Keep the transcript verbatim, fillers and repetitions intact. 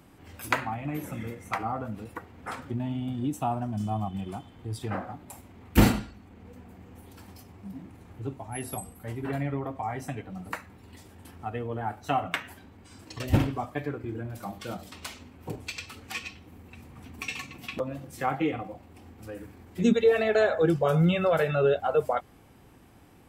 ഇവിടെ മയണൈസ് ഉണ്ട്, സലാഡ് ഉണ്ട്. പിന്നെ ഈ സാധനം എന്താണെന്ന് അറിഞ്ഞില്ല, ടേസ്റ്റ് ചെയ്ത് നോക്കാം. ഇത് പായസമാണ്. കൈതി ബിരിയാണിയുടെ കൂടെ പായസം കിട്ടുന്നുണ്ട്. അതേപോലെ അച്ചാറുണ്ട്. അപ്പോൾ ഞാൻ ഈ ബക്കറ്റ് എടുത്ത് ഇതിലങ്ങ് കമത്തുകയാണ്. അപ്പോൾ ഒന്ന് സ്റ്റാർട്ട് ചെയ്യണം. അപ്പോൾ അതായത് കൈതി ബിരിയാണിയുടെ ഒരു ഭംഗി എന്ന് പറയുന്നത് അത്